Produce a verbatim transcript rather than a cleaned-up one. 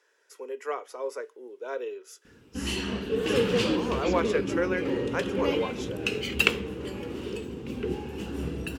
when it drops. I was like, ooh, that is... oh, I watched that trailer. I do want to watch that.